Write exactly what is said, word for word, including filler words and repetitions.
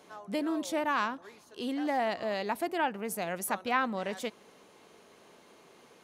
denuncerà il, eh, la Federal Reserve, sappiamo recentemente